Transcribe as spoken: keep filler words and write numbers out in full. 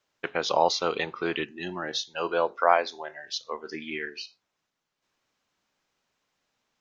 The fellowship has also included numerous Nobel Prize winners over the years.